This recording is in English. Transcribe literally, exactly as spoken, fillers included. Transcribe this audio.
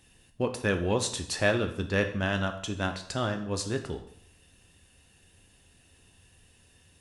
What there was to tell of the dead man up to that time was little.